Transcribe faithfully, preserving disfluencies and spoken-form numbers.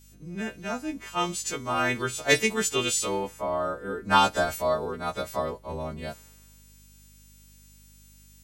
N nothing comes to mind. We're, I think we're still just so far, or not that far. We're not that far along yet.